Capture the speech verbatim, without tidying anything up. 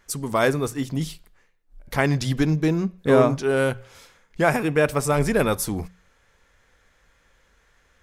zu beweisen, dass ich nicht keine Diebin bin. Ja. Und äh, ja, Heribert, was sagen Sie denn dazu?